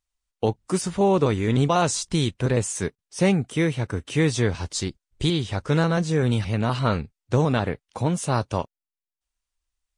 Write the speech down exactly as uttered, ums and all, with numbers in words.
オックスフォードユニバーシティプレス、せんきゅうひゃくきゅうじゅうはち、ピーひゃくななじゅうに ヘナハン、ドーナル、コンサート。